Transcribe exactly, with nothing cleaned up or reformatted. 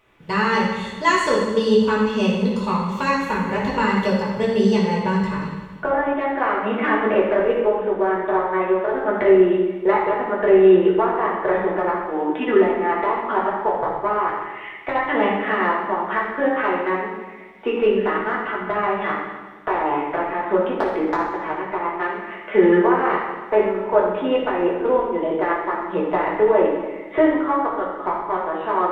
ได้ล่าสุดมีความเห็นของฝ่ายฝั่งรัฐบาลเกี่ยวกับเรื่องนี้อย่างไรบ้างคะกรณีดังกล่าวนี้ทางพลเอกประวิตร วงษ์สุวรรณรองนายกรัฐมนตรีและรัฐมนตรีว่าการกระทรวงกลาโหมที่ดูแลงานด้านความมั่นคงบอกว่าการแถลงข่าวของพรรคเพื่อไทยนั้นจริงๆสามารถทำได้ค่ะแต่ประชาชนที่ไปติดตามสถานการณ์นั้นถือว่าเป็นคนที่ไปร่วมอยู่ในการฟังเหตุการณ์ด้วยซึ่งข้อกำหนดของคสช